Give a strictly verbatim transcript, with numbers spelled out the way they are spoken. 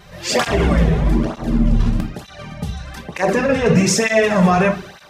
कहते हैं ना, ये हदीसें हमारे